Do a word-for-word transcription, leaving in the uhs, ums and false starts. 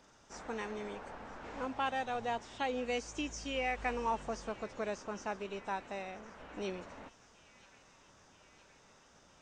Spuneam nimic. Îmi pare rău de așa investiție că nu au fost făcut cu responsabilitate nimic.